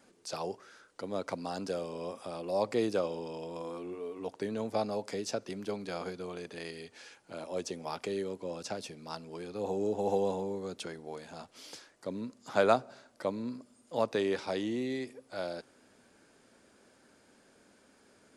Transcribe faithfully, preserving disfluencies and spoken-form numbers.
走。咁啊，琴晚就誒攞機就六點鐘翻到屋企，七點鐘就去到你哋誒愛靜華基嗰個差傳晚會，都好好好好嘅聚會嚇。咁係啦，咁我哋喺誒。